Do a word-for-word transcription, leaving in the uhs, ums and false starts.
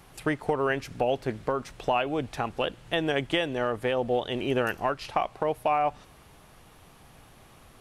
three-quarter inch Baltic birch plywood template. And again, they're available in either an archtop profile